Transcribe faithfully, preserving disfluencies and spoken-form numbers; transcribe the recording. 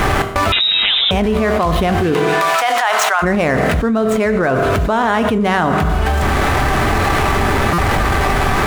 Andy Hair Fall Shampoo. ten times stronger hair. Promotes hair growth. Buy Icon now.